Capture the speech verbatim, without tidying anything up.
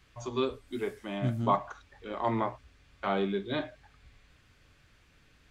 üretmeye hı hı. bak, e, anlat hikayeleri.